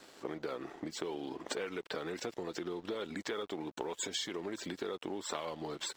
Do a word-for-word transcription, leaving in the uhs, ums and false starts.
წმინდან მიცეულ წერლებთან ერთად მონაწილეობდა ლიტერატურულ პროცესში, რომელიც ლიტერატურულ საღამოებს